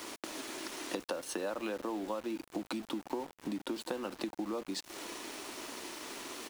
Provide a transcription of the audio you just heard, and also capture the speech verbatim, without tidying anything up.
eta zeharlerro ugari ukituko dituzten artikuluak izan.